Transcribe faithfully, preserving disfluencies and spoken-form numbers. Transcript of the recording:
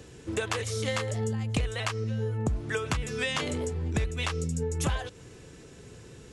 The bitch shit like it, like blow me away, make me try to